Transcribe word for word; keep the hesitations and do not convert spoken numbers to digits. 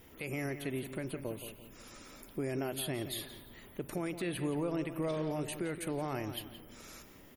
adherent to these principles. We are not saints. The point is, we're willing to grow along spiritual lines.